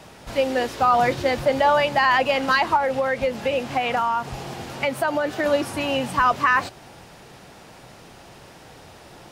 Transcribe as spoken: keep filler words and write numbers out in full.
The scholarships and knowing that, again, my hard work is being paid off and someone truly sees how passionate